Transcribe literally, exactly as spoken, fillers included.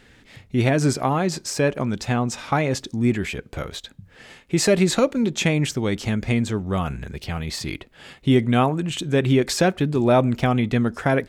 He has his eyes set on the town's highest leadership post. He said he's hoping to change the way campaigns are run in the county seat. He acknowledged that he accepted the Loudoun County Democratic